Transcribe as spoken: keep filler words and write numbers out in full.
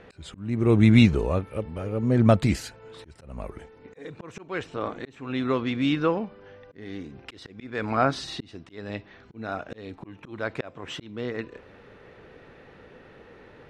Es un libro vivido. Hágame el matiz, si es tan amable. Eh, por supuesto, es un libro vivido eh, que se vive más si se tiene una eh, cultura que aproxime el,